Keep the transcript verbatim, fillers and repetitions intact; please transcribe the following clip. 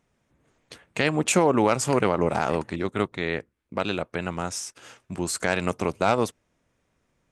Que hay mucho lugar sobrevalorado, que yo creo que vale la pena más buscar en otros lados.